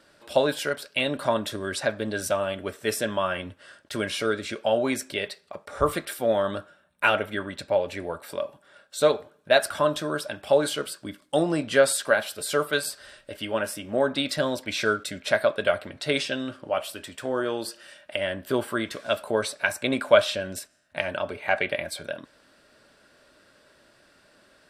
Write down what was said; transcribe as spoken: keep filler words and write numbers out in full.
Polystrips and contours have been designed with this in mind to ensure that you always get a perfect form out of your retopology workflow. So that's contours and polystrips. We've only just scratched the surface. If you want to see more details, be sure to check out the documentation, watch the tutorials, and feel free to, of course, ask any questions, and I'll be happy to answer them.